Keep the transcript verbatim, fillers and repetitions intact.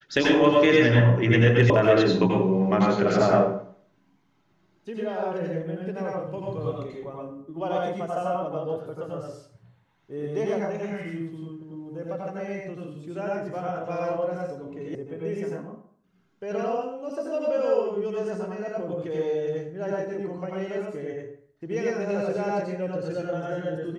Según vos, ¿qué es mejor? Independiente tal vez un poco más retrasado. Sí, mira, eh, me entiendo un poco que cuando, igual aquí pasaba cuando dos personas eh, dejan, dejan su, su departamento, su ciudad y se van a trabajar horas como que independizan, ¿no? Pero no sé, no lo veo yo de esa manera porque, mira, ya tengo compañeros que si bien en la ciudad, si en otra ciudad más de estudiar,